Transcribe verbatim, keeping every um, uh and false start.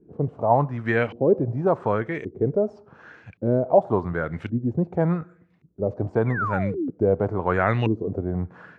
von Frauen, die wir heute in dieser Folge, ihr kennt das, äh, auslosen werden. Für die, die es nicht kennen, Last Game Standing ist ein, der Battle Royale Modus unter den